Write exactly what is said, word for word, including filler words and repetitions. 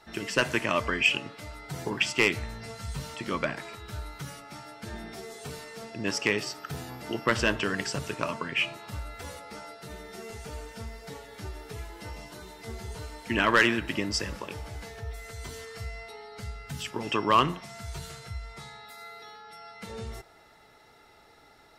to accept the calibration, or escape to go back. In this case, we'll press enter and accept the calibration. You're now ready to begin sampling. Scroll to run,